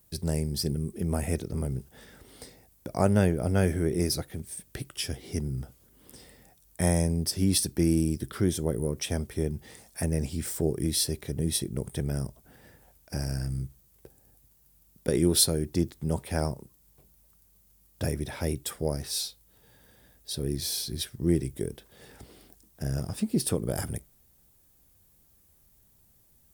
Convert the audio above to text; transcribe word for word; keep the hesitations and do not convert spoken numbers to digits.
his names in in my head at the moment. But I know I know who it is. I can f- picture him. And he used to be the Cruiserweight World Champion, and then he fought Usyk, and Usyk knocked him out. Um, but he also did knock out David Haye twice. So he's he's really good. Uh, I think he's talking about having a